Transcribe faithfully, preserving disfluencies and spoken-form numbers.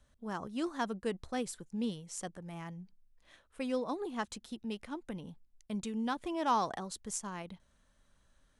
"Well, you'll have a good place with me," said the man, "for you'll only have to keep me company, and do nothing at all else beside."